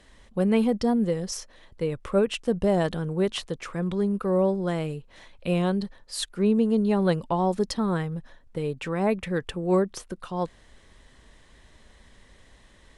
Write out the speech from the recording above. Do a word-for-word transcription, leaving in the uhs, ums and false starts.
When they had done this, they approached the bed on which the trembling girl lay, and, screaming and yelling all the time, they dragged her towards the cauldron.